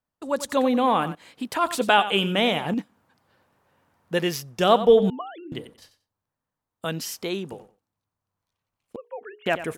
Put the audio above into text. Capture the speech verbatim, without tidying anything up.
what's going on. He talks about a man that is double-minded, unstable. Chapter